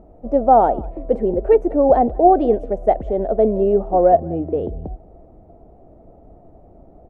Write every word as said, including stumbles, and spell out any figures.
divide between the critical and audience reception of a new horror movie.